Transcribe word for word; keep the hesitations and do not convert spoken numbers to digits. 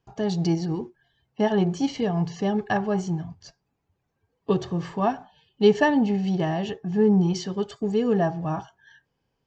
partage des eaux vers les différentes fermes avoisinantes. Autrefois, les femmes du village venaient se retrouver au lavoir